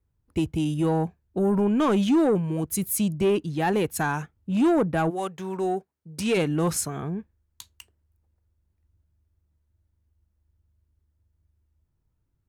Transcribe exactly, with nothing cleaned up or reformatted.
tètè yọ. Oòrùn náà yóò mú títí dé ìyálẹ̀ta, yóò dáwọ́ dúró díẹ̀ lọ́sàn-án.